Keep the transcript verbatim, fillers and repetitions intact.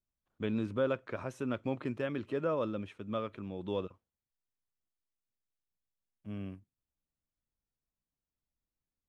بالنسبة لك حاسس انك ممكن تعمل كده ولا مش في دماغك الموضوع ده؟ امم.